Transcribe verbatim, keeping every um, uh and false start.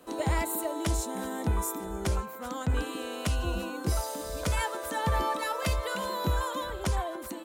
Best solution is to run from him.